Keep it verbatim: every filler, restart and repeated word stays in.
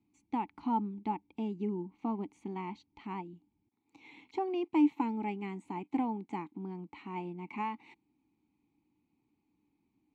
.com.au forward slash ไทยช่วงนี้ไปฟังรายงานสายตรงจากเมืองไทยนะคะ